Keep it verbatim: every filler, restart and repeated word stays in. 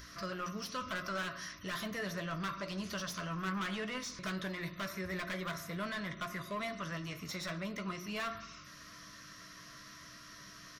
Todos los gustos, para toda la gente, desde los más pequeñitos hasta los más mayores, tanto en el espacio de la calle Barcelona, en el espacio joven, pues del dieciséis al veinte, como decía.